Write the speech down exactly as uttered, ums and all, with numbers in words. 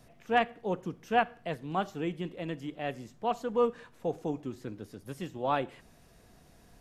extract or to trap as much radiant energy as is possible for photosynthesis. This is why